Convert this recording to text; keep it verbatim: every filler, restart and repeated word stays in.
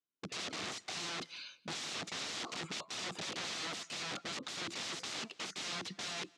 business, and the detail of what Conversation Skills is going to be